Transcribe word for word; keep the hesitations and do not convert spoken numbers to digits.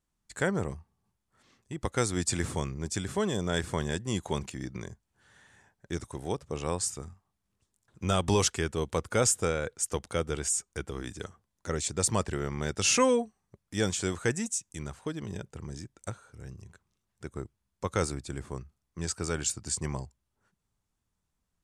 камеру и показываю телефон. На телефоне, на айфоне одни иконки видны. Я такой, вот, пожалуйста. На обложке этого подкаста стоп-кадр из этого видео. Короче, досматриваем мы это шоу. Я начинаю выходить, и на входе меня тормозит охранник. Такой, показывай телефон. Мне сказали, что ты снимал.